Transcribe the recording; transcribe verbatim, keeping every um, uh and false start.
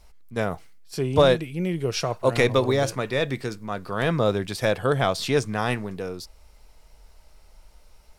No. So you, but, need to, you need to go shop around. Okay, but we bit. asked my dad because my grandmother just had her house. She has nine windows.